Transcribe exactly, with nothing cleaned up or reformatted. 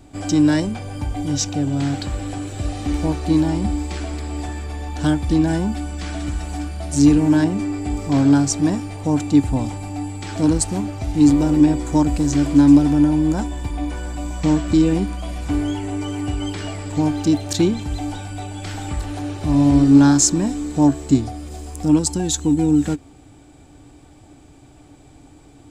Fifty nine, इसके बाद forty nine, thirty nine, zero nine और लास्ट में फोर्टी फोर। तो दोस्तों इस बार मैं फोर के साथ नंबर बनाऊंगा। फोर्टी एट, फोर्टी थ्री और लास्ट में फोर्टी। तो दोस्तों इसको भी उल्टा